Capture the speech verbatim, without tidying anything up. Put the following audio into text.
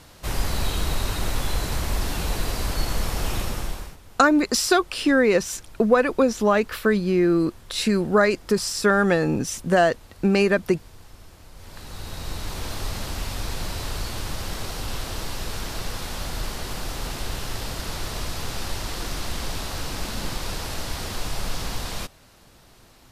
I'm so curious what it was like for you to write the sermons that made up the